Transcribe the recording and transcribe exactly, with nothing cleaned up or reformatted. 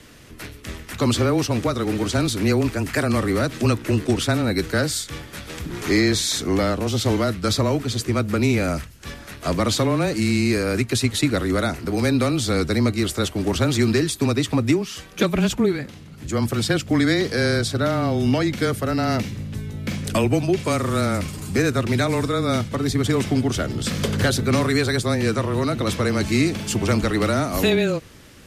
Com sabeu, són quatre concursants. N'hi ha un que encara no ha arribat. Una concursant, en aquest cas, és la Rosa Salvat de Salou, que s'ha estimat venir a, a Barcelona i eh, dic que sí, que sí, que arribarà. De moment, doncs, eh, tenim aquí els tres concursants i un d'ells, tu mateix, com et dius? Joan Francesc Oliver. Joan Francesc Oliver eh, serà el noi que farà anar el bombo per eh, bé determinar l'ordre de participació dels concursants. En cas que no arribés aquesta noia de Tarragona, que l'esperem aquí, suposem que arribarà... El... C B dos.